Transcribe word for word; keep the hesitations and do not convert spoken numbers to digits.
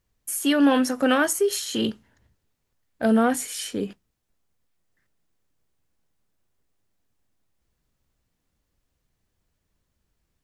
Se o nome, só que eu não assisti. Eu não assisti.